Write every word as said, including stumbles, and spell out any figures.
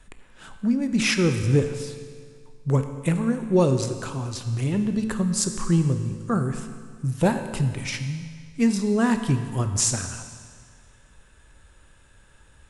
We may be sure of this: whatever it was that caused man to become supreme on the earth, that condition is lacking on Sana.